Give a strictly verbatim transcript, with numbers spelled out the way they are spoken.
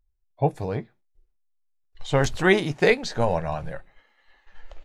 hopefully. So there's three things going on there.